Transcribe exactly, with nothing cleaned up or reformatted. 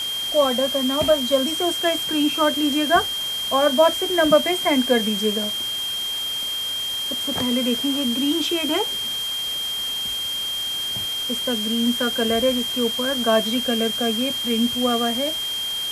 को ऑर्डर करना हो बस जल्दी से उसका स्क्रीनशॉट लीजिएगा और व्हाट्सएप नंबर पे सेंड कर दीजिएगा। सबसे पहले देखें ये ग्रीन शेड है, इसका ग्रीन सा कलर है जिसके ऊपर गाजरी कलर का ये प्रिंट हुआ हुआ है।